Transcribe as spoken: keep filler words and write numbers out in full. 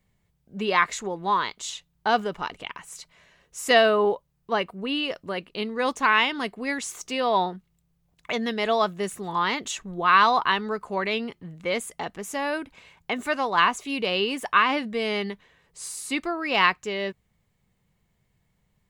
the actual launch of the podcast. So like we, like in real time, like we're still in the middle of this launch while I'm recording this episode. And for the last few days, I have been super reactive.